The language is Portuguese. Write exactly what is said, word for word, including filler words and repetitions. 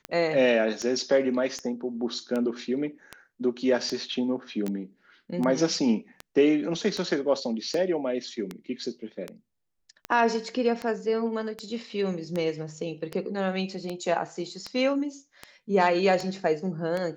É. é, às vezes perde mais tempo buscando o filme do que assistindo o filme. Uhum. Mas assim, tem, eu não sei se vocês gostam de série ou mais filme. O que, que vocês preferem? Ah, a gente queria fazer uma noite de filmes mesmo, assim, porque normalmente a gente assiste os filmes e aí a gente faz um ranking,